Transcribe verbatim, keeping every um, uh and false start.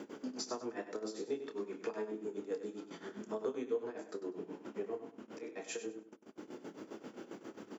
stuff matters, you need to reply immediately, although you don't have to, you know, take action.